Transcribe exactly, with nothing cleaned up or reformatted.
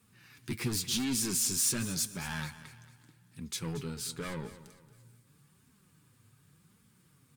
Because Jesus has sent us back and told us, go.